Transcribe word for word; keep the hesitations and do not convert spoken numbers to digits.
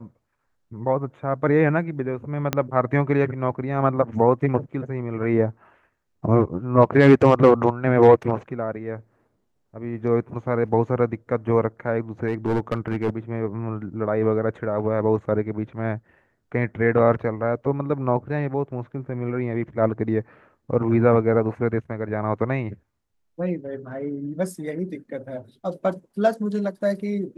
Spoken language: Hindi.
बहुत अच्छा, पर ये है ना कि विदेश में मतलब भारतीयों के लिए अभी नौकरियां मतलब बहुत ही मुश्किल से ही मिल रही है। और नौकरियां भी तो मतलब ढूंढने में बहुत ही मुश्किल आ रही है। अभी जो इतने सारे बहुत सारा दिक्कत जो रखा है एक दूसरे एक दो दो कंट्री के बीच में, उम, लड़ाई वगैरह छिड़ा हुआ है बहुत सारे के बीच में। कहीं ट्रेड वार चल रहा है, तो मतलब नौकरियां ये बहुत मुश्किल से मिल रही हैं अभी फिलहाल के लिए। और वीज़ा वगैरह दूसरे देश में अगर जाना हो तो नहीं। वही वही भाई, बस यही दिक्कत है। अब पर प्लस मुझे लगता है कि